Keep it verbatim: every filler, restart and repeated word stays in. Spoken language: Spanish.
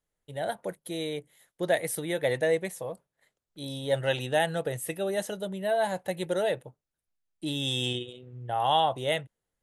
Y nada, es porque, puta, he subido caleta de peso y en realidad no pensé que voy a hacer dominadas hasta que probé, po. Y no, bien.